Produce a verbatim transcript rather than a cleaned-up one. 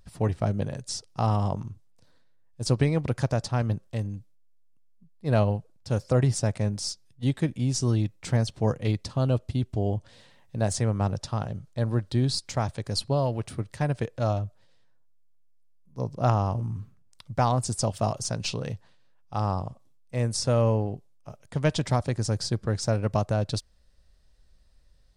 forty-five minutes. Um, and so being able to cut that time in, in, you know, to thirty seconds, you could easily transport a ton of people in that same amount of time and reduce traffic as well, which would kind of uh, um, balance itself out essentially. Uh, and so uh, convention traffic is like super excited about that. Just